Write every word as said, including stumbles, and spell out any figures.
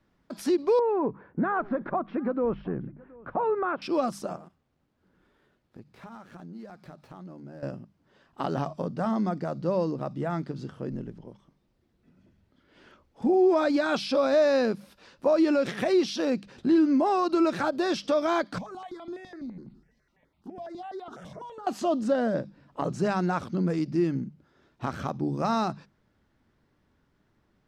הציבור נעשה קודשי קדושים, כל מה שהוא עשה. וכך אני הקטן אומר על האדם הגדול רבי ינקב זיכרונו לברכה. הוא היה שואף והיה לו חשק ללמוד ולחדש תורה כל הימים. הוא היה יכול לעשות זה. על זה אנחנו מעידים. החבורה